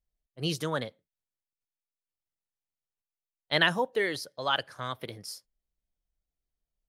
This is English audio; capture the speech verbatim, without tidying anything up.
and he's doing it. And I hope there's a lot of confidence